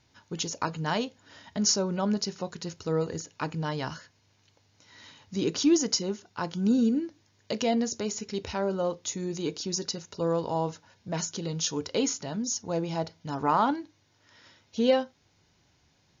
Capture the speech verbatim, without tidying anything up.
which is agnai, and so nominative vocative plural is agnaiach. The accusative, agnin, again is basically parallel to the accusative plural of masculine short A stems, where we had naran. Here,